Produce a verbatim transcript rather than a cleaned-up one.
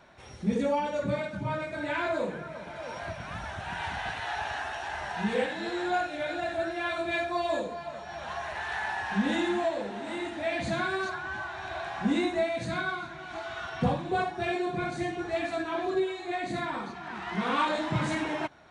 ನಿಜವಾದ ಭಯೋತ್ಪಾದಕರು ಯಾರು? ನೀವೆಲ್ಲ ನೀವೆಲ್ಲ ಧ್ವನಿಯಾಗಬೇಕು. ನೀವು ಈ ದೇಶ ಈ ದೇಶ ತೊಂಬತ್ತೈದು ಪರ್ಸೆಂಟ್ ದೇಶ ನಮ್ಮದು. ಈ ದೇಶ ನಾಲ್ಕು ಪರ್ಸೆಂಟ್